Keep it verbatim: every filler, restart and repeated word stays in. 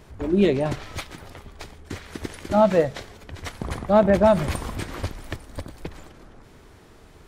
गोली है क्या? कहाँ पे कहाँ पे कहाँ पे